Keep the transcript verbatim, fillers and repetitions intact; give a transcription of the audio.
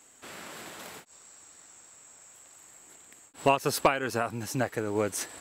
Lots of spiders out in this neck of the woods.